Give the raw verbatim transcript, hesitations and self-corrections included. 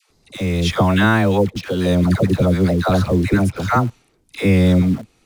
שהעונה האירופית של מכבי תל אביב הייתה לחלוטין הצלחה.